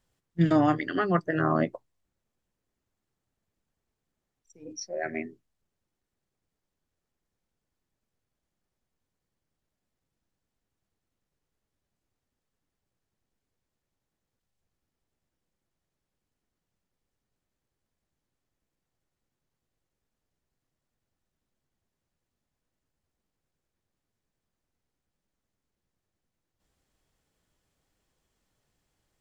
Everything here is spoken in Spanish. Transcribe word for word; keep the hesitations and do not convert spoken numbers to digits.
No, a mí no me han ordenado eco. Sí, solamente.